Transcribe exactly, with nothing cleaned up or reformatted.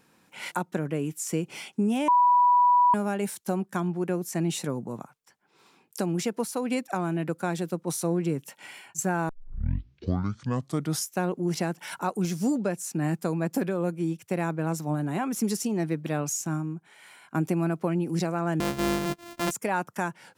a prodejci nějak v tom, kam budou ceny šroubovat. To může posoudit, ale nedokáže to posoudit. Za kolik na to dostal úřad a už vůbec ne tou metodologií, která byla zvolena. Já myslím, že si ji nevybral sám antimonopolní úřad, ale ne. Zkrátka